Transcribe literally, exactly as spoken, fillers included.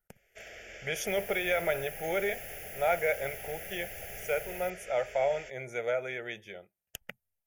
Bishnupriya, Manipuri, Naga and Kuki settlements are found in the valley region.